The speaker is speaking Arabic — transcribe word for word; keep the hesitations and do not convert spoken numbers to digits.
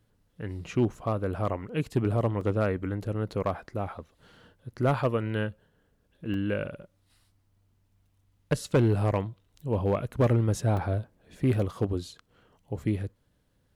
نشوف هذا الهرم. اكتب الهرم الغذائي بالإنترنت وراح تلاحظ تلاحظ أن أسفل الهرم وهو أكبر المساحة فيها الخبز وفيها